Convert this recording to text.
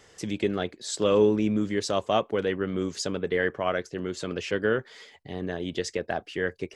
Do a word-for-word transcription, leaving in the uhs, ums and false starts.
See if you can like slowly move yourself up where they remove some of the dairy products, they remove some of the sugar, and uh, you just get that pure cacao